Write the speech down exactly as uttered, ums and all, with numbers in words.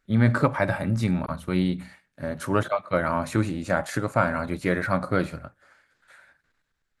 因为课排得很紧嘛，所以呃除了上课，然后休息一下，吃个饭，然后就接着上课去了。